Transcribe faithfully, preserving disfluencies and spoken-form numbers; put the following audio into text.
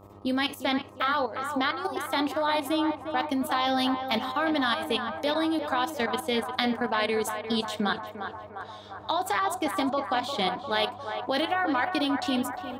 You might spend hours manually centralizing, reconciling, and harmonizing billing across services and providers each month. All to ask a simple question like, what did our marketing team's